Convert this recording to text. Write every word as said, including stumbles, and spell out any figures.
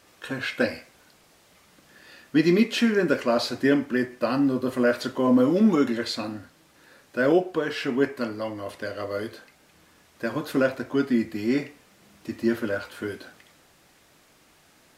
kein Stein. Wenn die Mitschüler in der Klasse dirnblöd dann oder vielleicht sogar mal unmöglich sind, der Opa ist schon weit lang auf der Welt, der hat vielleicht eine gute Idee, die dir vielleicht fehlt.